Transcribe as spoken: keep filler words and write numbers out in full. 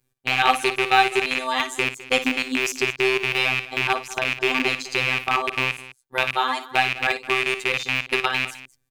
It also provides amino acids that can be used to soothe hair and help fight damage to hair follicles. Revive by Brightcore Nutrition combines